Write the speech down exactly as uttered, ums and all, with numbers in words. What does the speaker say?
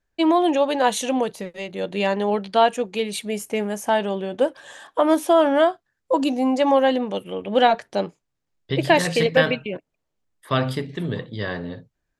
Benim olunca o beni aşırı motive ediyordu. Yani orada daha çok gelişme isteğim vesaire oluyordu. Ama sonra o gidince moralim bozuldu. Bıraktım. Peki Birkaç kelime gerçekten biliyorum. fark ettin mi yani?